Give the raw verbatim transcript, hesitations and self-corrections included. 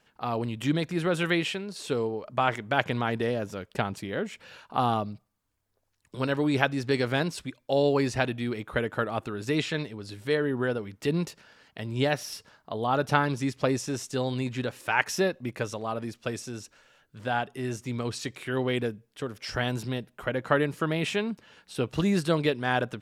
uh, when you do make these reservations. So back back in my day as a concierge, um, whenever we had these big events, we always had to do a credit card authorization. It was very rare that we didn't. And yes, a lot of times these places still need you to fax it, because a lot of these places, that is the most secure way to sort of transmit credit card information. So please don't get mad at the